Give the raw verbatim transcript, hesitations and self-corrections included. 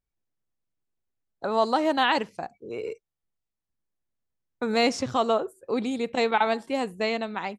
والله انا عارفة إيه، ماشي خلاص، قولي لي طيب عملتيها ازاي، انا معاكي.